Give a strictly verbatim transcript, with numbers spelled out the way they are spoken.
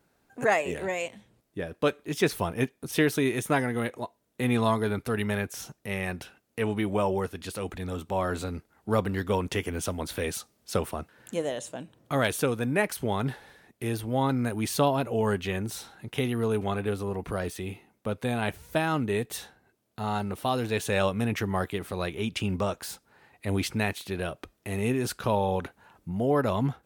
Right, yeah. right. Yeah, but it's just fun. It seriously, it's not going to go any longer than thirty minutes, and it will be well worth it just opening those bars and rubbing your golden ticket in someone's face. So fun. Yeah, that is fun. All right, so the next one is one that we saw at Origins, and Katie really wanted it. It was a little pricey, but then I found it on the Father's Day sale at Miniature Market for like eighteen bucks, and we snatched it up. And it is called Mortem,